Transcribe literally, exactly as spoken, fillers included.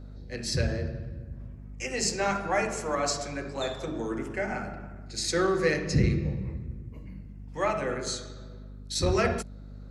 and said, "It is not right for us to neglect the word of God, to serve at table. Brothers, select